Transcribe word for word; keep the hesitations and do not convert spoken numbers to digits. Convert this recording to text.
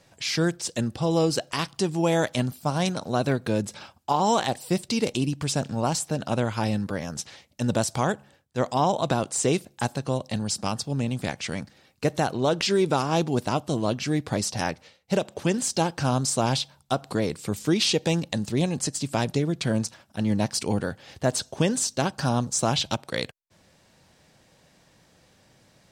Shirts and polos, activewear, and fine leather goods, all at fifty to eighty percent less than other high-end brands. And the best part? They're all about safe, ethical, and responsible manufacturing. Get that luxury vibe without the luxury price tag. Hit up quince.com slash upgrade for free shipping and three sixty-five day returns on your next order. That's quince.com slash upgrade.